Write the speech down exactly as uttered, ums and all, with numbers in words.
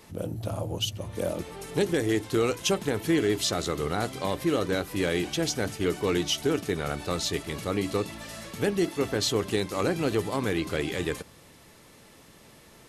ben távoztak el. negyvenhéttől csaknem fél évszázadon át a philadelphiai Chestnut Hill College történelem tanszékén tanított, vendégprofesszorként a legnagyobb amerikai egyetem